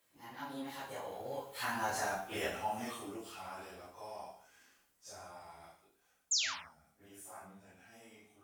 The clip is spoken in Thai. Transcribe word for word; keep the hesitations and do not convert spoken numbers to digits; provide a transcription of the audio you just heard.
งั้นเอางี้ไหมครับเดี๋ยวทางเราจะเปลี่ยนห้องให้คุณลูกค้าเลยแล้วก็จะรีฟันเงินให้